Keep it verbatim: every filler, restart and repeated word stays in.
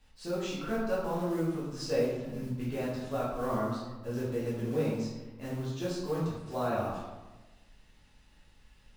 So she crept up on the roof of the safe and began to flap her arms as if they had been wings, and was just going to fly off.